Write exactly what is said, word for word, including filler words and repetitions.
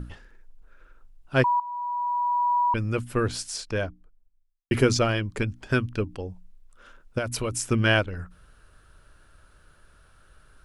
I in the first step, because I am contemptible. That's what's the matter.